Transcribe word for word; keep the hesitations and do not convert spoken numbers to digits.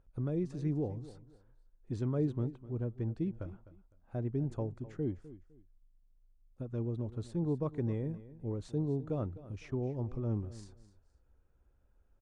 Amazed as he was, his amazement would have been deeper had he been told the truth, that there was not a single buccaneer or a single gun ashore on Palomas.